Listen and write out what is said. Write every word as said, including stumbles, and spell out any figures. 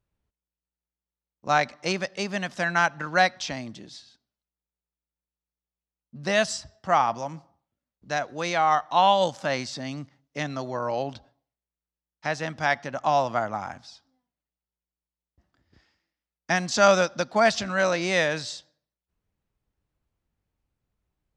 Like even, even if they're not direct changes. This problem that we are all facing in the world has impacted all of our lives. And so the, the question really is,